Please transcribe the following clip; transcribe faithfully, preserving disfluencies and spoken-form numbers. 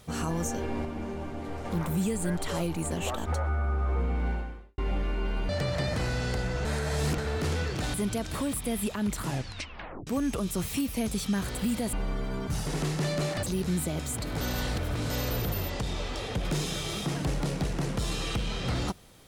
Hause. Und wir sind Teil dieser Stadt. Sind der Puls, der sie antreibt, bunt und so vielfältig macht wie das Leben selbst.